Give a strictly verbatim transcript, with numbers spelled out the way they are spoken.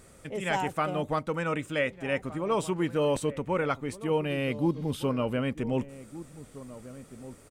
Esatto. Che fanno quantomeno riflettere. Ecco, ti volevo subito sottoporre la questione Gudmundsson, ovviamente molto